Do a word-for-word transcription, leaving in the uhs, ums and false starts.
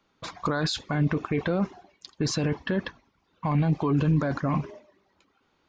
Christ Pantocrator is erected on a golden background.